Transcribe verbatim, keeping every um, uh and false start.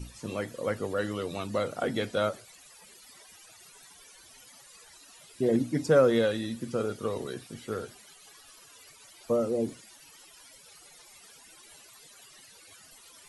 Isn't like like a regular one, but I get that. Yeah, you can tell. Yeah, you can tell they're throwaways for sure. But like,